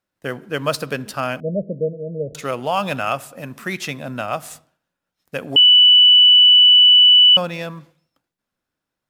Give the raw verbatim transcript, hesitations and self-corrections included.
There, there must have been time, there must have been in Lystra long enough and preaching enough that Iconium